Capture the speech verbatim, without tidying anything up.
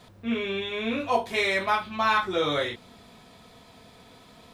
อืมโอเคมากๆเลย